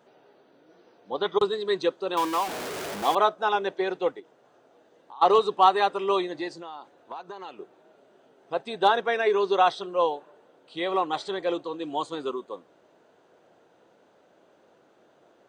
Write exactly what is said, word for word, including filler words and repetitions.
మొదటి రోజు నుంచి మేము చెప్తూనే ఉన్నాం, నవరత్నాలు అనే పేరుతోటి ఆ రోజు పాదయాత్రలో ఈయన చేసిన వాగ్దానాలు ప్రతి దానిపైన ఈరోజు రాష్ట్రంలో కేవలం నష్టమే కలుగుతుంది, మోసమే జరుగుతుంది.